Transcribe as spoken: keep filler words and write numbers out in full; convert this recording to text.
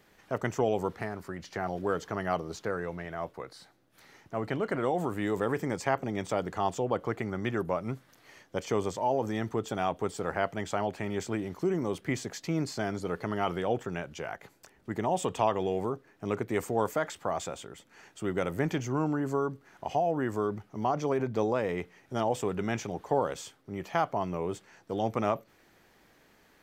have control over pan for each channel where it's coming out of the stereo main outputs. Now we can look at an overview of everything that's happening inside the console by clicking the meter button. That shows us all of the inputs and outputs that are happening simultaneously, including those P sixteen sends that are coming out of the Ultranet jack. We can also toggle over and look at the four effects processors. So we've got a vintage room reverb, a hall reverb, a modulated delay, and then also a dimensional chorus. When you tap on those, they'll open up